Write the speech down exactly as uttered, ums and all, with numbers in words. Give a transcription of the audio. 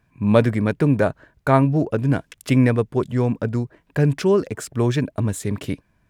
ꯃꯗꯨꯒꯤ ꯃꯇꯨꯡꯗ ꯀꯥꯡꯕꯨ ꯑꯗꯨꯅ ꯆꯤꯡꯅꯕ ꯄꯣꯠꯌꯣꯝ ꯑꯗꯨ ꯀꯟꯇ꯭ꯔꯣꯜ ꯑꯦꯛꯁꯄ꯭ꯂꯣꯖꯟ ꯑꯃ ꯁꯦꯝꯈꯤ꯫